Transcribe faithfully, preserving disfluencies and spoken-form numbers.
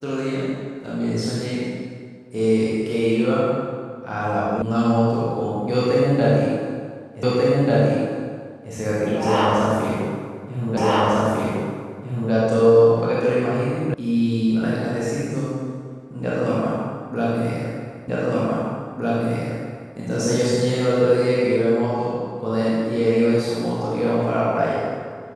Otro día también soñé eh, que iba a la, una moto con... Yo tengo un gatito, yo tengo un gatito, ese gatito se llama Zafiro, es un gato, se llama Zafiro, es un gato, para que te lo imagines, y no es grandecito, un gato normal, blanco y negro, gato normal, blanco y negro. Entonces yo soñé el otro día que iba en moto con él y él iba en su moto, íbamos para la playa.